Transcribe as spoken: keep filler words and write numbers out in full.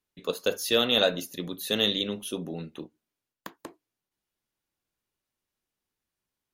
impostazioni alla distribuzione Linux Ubuntu